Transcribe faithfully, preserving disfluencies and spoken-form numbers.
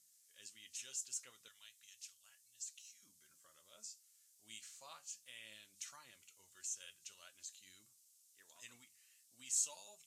as we had just discovered there might be a gelatinous cube in front of us, we fought and triumphed over said gelatinous cube. You're welcome. And we, we solved